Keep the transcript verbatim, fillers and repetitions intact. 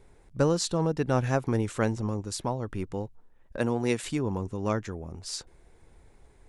Belostoma did not have many friends among the smaller people, and only a few among the larger ones.